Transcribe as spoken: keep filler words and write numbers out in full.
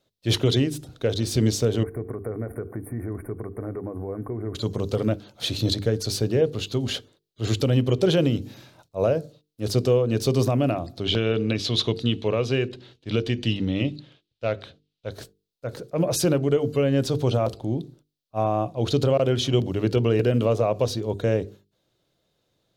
Těžko říct, každý si myslí, že už to protrhne v Teplicích, že už to protrhne doma s Bohemkou, že už to protrhne a všichni říkají, co se děje, proč to už, proč už to není protržený. Ale něco to, něco to znamená, to, že nejsou schopní porazit tyhle ty týmy, tak, tak, tak asi nebude úplně něco v pořádku a, a už to trvá delší dobu. Kdyby to byl jeden, dva zápasy, OK.